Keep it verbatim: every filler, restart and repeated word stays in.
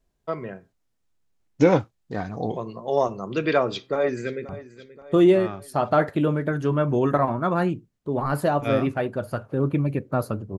Tamam yani. Değil mi? Yani O, o anla- o anlamda birazcık daha izlemek. तो ये हाँ सात आठ किलोमीटर जो मैं बोल रहा हूँ ना भाई, तो वहां से आप हाँ वेरीफाई कर सकते हो कि मैं कितना सच बोल